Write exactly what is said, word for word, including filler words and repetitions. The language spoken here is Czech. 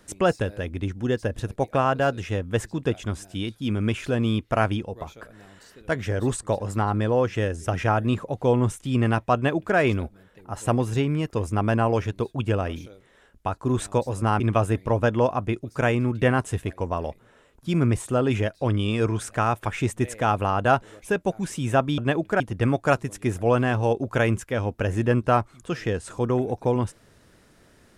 spletete, když budete předpokládat, že ve skutečnosti je tím myšlený pravý opak. Takže Rusko oznámilo, že za žádných okolností nenapadne Ukrajinu. A samozřejmě to znamenalo, že to udělají. Pak Rusko oznámilo invazi provedlo, aby Ukrajinu denacifikovalo. Tím mysleli, že oni, ruská fašistická vláda, se pokusí zabít neukrajit demokraticky zvoleného ukrajinského prezidenta, což je shodou okolností.